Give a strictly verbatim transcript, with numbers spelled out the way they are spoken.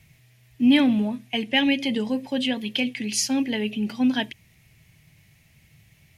Néanmoins, elle permettait de reproduire des calculs simples avec une grande rapidité.